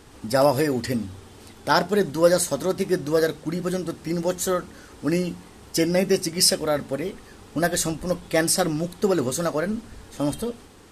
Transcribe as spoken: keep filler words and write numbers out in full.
যাওয়া হয়ে ওঠেনি। তারপরে দু হাজার সতেরো থেকে দু হাজার কুড়ি পর্যন্ত তিন বছর উনি চেন্নাইতে চিকিৎসা করার পরে ওনাকে সম্পূর্ণ ক্যান্সার মুক্ত বলে ঘোষণা করেন সমস্ত